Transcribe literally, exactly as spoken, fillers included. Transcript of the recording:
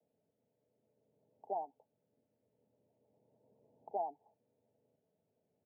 jump, jump.